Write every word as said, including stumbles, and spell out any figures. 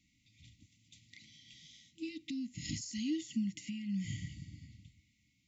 ютуб союз мультфильм.